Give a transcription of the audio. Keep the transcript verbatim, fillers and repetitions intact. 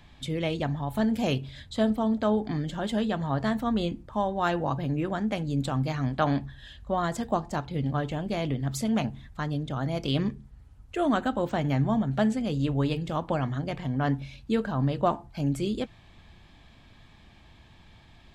處理任何分歧，雙方都唔採取任何單方面破壞和平與穩定現狀嘅行動。佢話七國集團外長嘅聯合聲明反映咗呢一點。中國外交部發言人汪文斌星期二回應咗布林肯嘅評論，要求美國停止一